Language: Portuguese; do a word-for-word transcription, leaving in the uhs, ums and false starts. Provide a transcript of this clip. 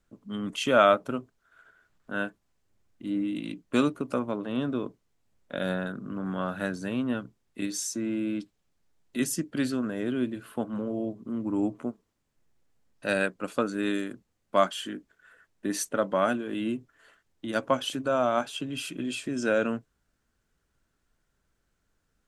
um teatro, né? E pelo que eu estava lendo, é, numa resenha, esse esse prisioneiro ele formou um grupo para fazer parte desse trabalho aí, e a partir da arte eles, eles fizeram